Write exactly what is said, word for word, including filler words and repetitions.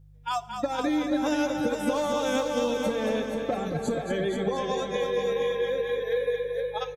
اولین حرف زائقات بچه ایوانه